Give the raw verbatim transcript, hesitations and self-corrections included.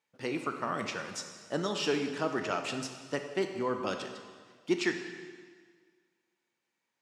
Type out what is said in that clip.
Pay for car insurance, and they'll show you coverage options that fit your budget. Get your